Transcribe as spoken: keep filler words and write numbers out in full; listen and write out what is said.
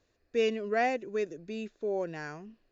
been read with B four now.